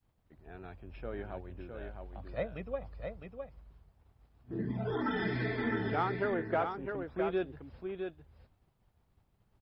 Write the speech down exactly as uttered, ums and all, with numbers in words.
And I can show you how we do that. Okay, lead the way. Okay, lead the way. Down here we've got some completed, completed